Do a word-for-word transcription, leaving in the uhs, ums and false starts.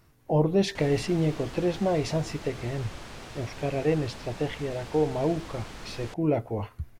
Ordezka ezineko tresna izan zitekeen, euskararen estrategiarako mauka sekulakoa.